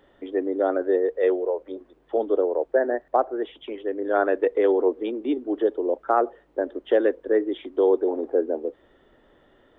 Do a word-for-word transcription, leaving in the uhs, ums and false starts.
de milioane de euro vin din fonduri europene, patruzeci și cinci de milioane de euro vin din bugetul local pentru cele treizeci și două de unități de învățământ.